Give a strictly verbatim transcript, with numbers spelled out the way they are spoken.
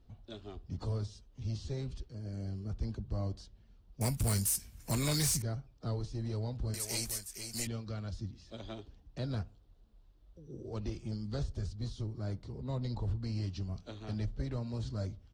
uh-huh. because he saved, um, I think about one point. On non I would say we are one point eight million Ghana cedis. Uh-huh. And uh, what the investors be so like not in coffee be juma, and they paid almost like